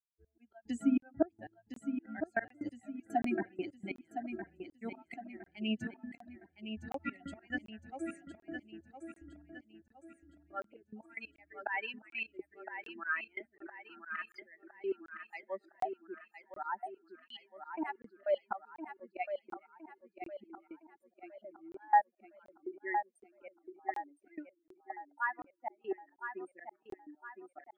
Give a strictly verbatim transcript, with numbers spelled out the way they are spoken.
We'd love to see you in person. Love to see you in our services. To see you Sunday morning at six. Sunday morning at You're welcome here anytime. Anytime. Hope you enjoy this. Hope you enjoy this. Hope you enjoy this. Well, good morning, everybody. My name is Ryan. Ryan. Ryan. Ryan. Ryan. I will try to do I will try to do I have to joy of help. I have to joy of help. I have to joy of help. I have to joy of love. Leaders to get love. Bible study. Bible study. Bible study.